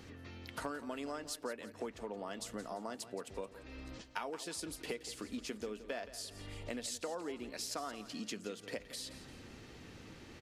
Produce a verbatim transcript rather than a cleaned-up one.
current money line, spread, and point total lines from an online sportsbook, our system's picks for each of those bets, and a star rating assigned to each of those picks.